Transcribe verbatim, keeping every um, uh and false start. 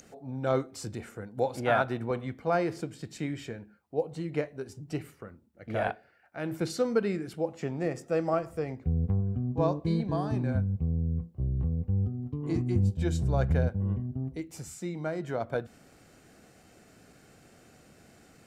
notes are different, what's yeah. added when you play a substitution, what do you get that's different, okay? Yeah. And for somebody that's watching this, they might think, well, E minor, it, it's just like a, it's a C major arpeggio.